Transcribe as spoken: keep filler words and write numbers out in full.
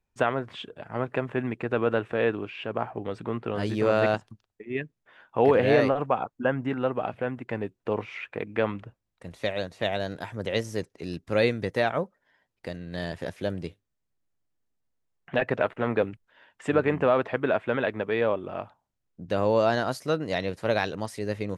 بس عمل عمل كام فيلم كده، بدل فائد والشبح ومسجون ترانزيت وملاك ايوه اسكندرية. هو كان هي رايق. الاربع افلام دي الاربع افلام دي كانت طرش، كانت جامدة. كان فعلا فعلا احمد عز البرايم بتاعه كان آه، في الافلام دي. لا كانت افلام جامدة. سيبك انت مم. بقى، بتحب الافلام الاجنبية ولا؟ ده هو انا اصلا يعني بتفرج على المصري ده فين